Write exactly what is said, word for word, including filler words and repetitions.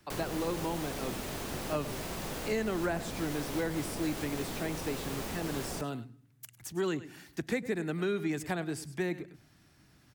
That low moment of, of in a restroom is where he's sleeping in his train station with him and his son. It's really depicted in the movie as kind of this big